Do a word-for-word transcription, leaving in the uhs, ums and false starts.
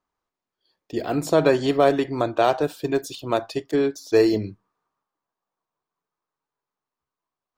Die Anzahl der jeweiligen Mandate findet sich im Artikel Sejm.